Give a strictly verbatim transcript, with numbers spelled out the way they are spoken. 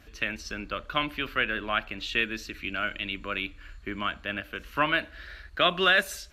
Tencent dot com. Feel free to like and share this if you know anybody who might benefit from it. God bless.